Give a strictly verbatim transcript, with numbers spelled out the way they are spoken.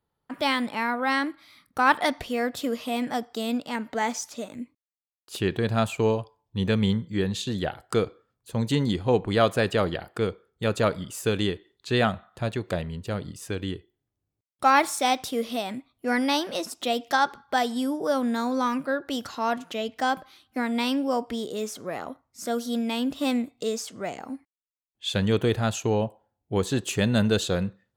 Then Aram, God appeared to him again and blessed him. 且对他说，你的名原是雅各，从今以后不要再叫雅各，要叫以色列，这样他就改名叫以色列。God said to him, Your name is Jacob, but you will no longer be called Jacob. Your name will be Israel. So he named him Israel. 神又对他说，我是全能的神，